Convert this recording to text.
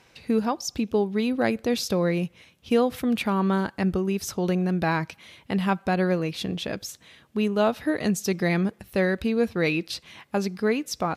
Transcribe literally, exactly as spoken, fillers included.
who helps people rewrite their story, heal from trauma and beliefs holding them back, and have better relationships. We love her Instagram, Therapy with Rach, as a great spot